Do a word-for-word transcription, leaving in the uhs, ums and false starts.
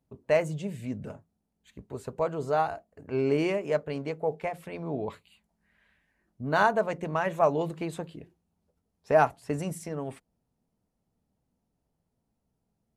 o tese de vida. Acho que você pode usar, ler e aprender qualquer framework. Nada vai ter mais valor do que isso aqui. Certo? Vocês ensinam